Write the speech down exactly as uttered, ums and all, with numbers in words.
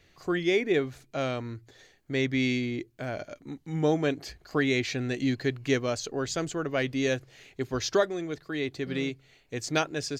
creative um, maybe uh, moment creation that you could give us, or some sort of idea if we're struggling with creativity? Mm. It's not necessarily